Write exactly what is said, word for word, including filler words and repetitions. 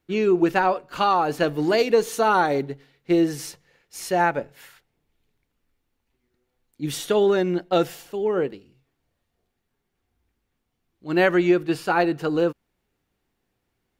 You, without cause, have laid aside his Sabbath. You've stolen authority whenever you have decided to live